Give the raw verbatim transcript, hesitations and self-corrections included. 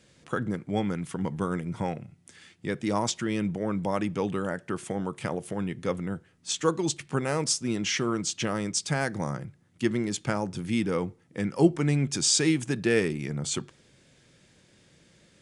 pregnant woman from a burning home. Yet the Austrian-born bodybuilder, actor, former California governor struggles to pronounce the insurance giant's tagline, giving his pal DeVito an opening to save the day in a surprise.